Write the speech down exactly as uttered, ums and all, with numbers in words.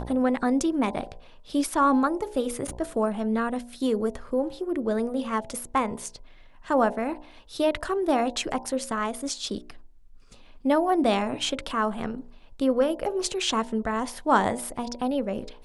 and when Undie met it, he saw among the faces before him not a few with whom he would willingly have dispensed. However, he had come there to exercise his cheek. No one there should cow him. The wig of Mister Chaffanbrass was, at any rate,